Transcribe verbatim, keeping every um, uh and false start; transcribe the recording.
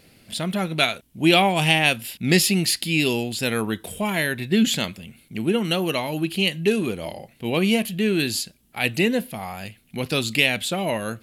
So I'm talking about we all have missing skills that are required to do something. We don't know it all. We can't do it all. But what you have to do is identify what those gaps are